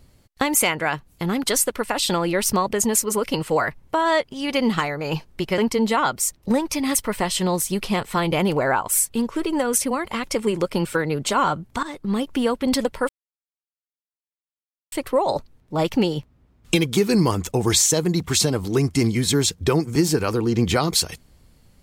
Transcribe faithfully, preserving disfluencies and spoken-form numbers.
I'm Sandra, and I'm just the professional your small business was looking for. But you didn't hire me, because LinkedIn Jobs. LinkedIn has professionals you can't find anywhere else, including those who aren't actively looking for a new job, but might be open to the perfect role, like me. In a given month, over seventy percent of LinkedIn users don't visit other leading job sites.